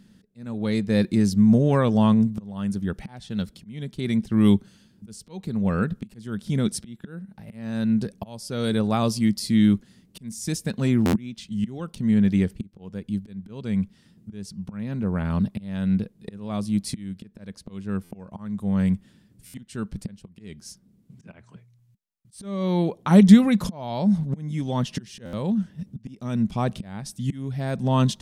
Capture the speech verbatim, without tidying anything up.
in a way that is more along the lines of your passion of communicating through the spoken word, because you're a keynote speaker, and also it allows you to consistently reach your community of people that you've been building this brand around, and it allows you to get that exposure for ongoing future potential gigs. Exactly. So I do recall when you launched your show, The Un Podcast, you had launched